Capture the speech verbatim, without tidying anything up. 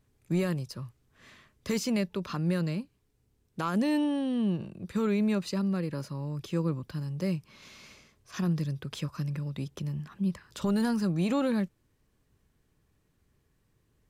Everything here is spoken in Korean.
위안이죠. 대신에 또 반면에 나는 별 의미 없이 한 말이라서 기억을 못하는데 사람들은 또 기억하는 경우도 있기는 합니다. 저는 항상 위로를 할